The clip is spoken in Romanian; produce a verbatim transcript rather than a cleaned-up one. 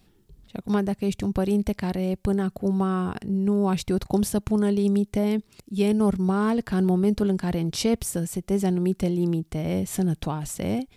Și acum, dacă ești un părinte care până acum nu a știut cum să pună limite, e normal ca în momentul în care începi să setezi anumite limite sănătoase,